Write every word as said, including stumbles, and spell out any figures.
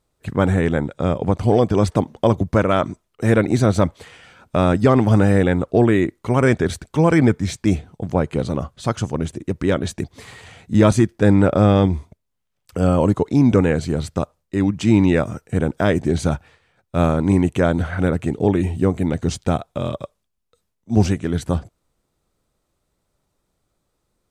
Van Halen äh, ovat hollantilaista alkuperää. Heidän isänsä äh, Jan Van Halen oli klarinetisti, klarinetisti, on vaikea sana, saksofonisti ja pianisti. Ja sitten äh, äh, oliko Indonesiasta Eugenia, heidän äitinsä, äh, niin ikään hänelläkin oli jonkinnäköistä äh, musiikillista